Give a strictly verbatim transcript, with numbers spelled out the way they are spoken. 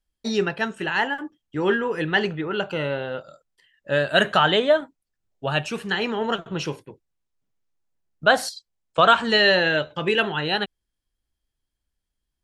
اي مكان في العالم يقول له الملك بيقول لك آه، آه، اركع ليا وهتشوف نعيم عمرك ما شفته. بس فراح لقبيله معينه.